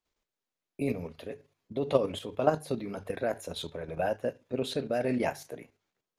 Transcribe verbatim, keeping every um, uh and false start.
Inoltre, dotò il suo palazzo di una terrazza sopraelevata per osservare gli astri.